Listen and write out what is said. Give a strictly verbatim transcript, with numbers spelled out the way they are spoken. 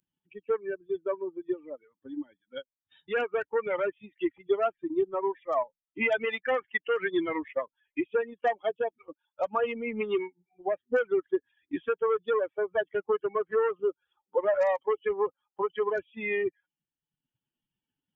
Что меня здесь давно задержали, вы понимаете, да? Я законы Российской Федерации не нарушал. И американский тоже не нарушал. Если они там хотят моим именем воспользоваться и с этого дела создать какой-то мафиозу против, против России